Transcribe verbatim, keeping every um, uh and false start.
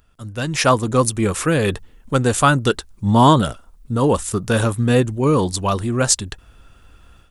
And then shall the gods be afraid, when they find that Mana knoweth that they have made worlds while he rested.